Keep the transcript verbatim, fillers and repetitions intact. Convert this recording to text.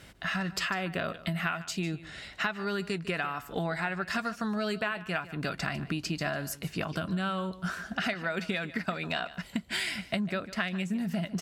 how to tie a goat and how to have a really good get off, or how to recover from a really bad get off in goat tying. B T Dubs, if y'all don't know, I rodeoed growing up and goat tying is an event.